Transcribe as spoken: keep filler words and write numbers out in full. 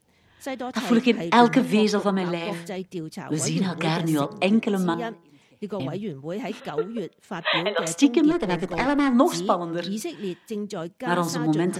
Dat voel ik in elke vezel van mijn lijf. We zien elkaar nu al enkele maanden. En dat stiekem, dan maakt het allemaal nog spannender. Maar onze momenten